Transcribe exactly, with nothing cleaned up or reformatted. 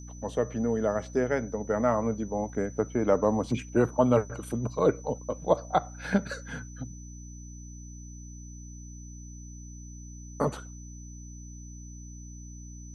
François Pinault, il a racheté Rennes. Donc Bernard Arnault dit, bon, ok, toi tu es là-bas, moi aussi je vais prendre dans le football, on va voir. Entre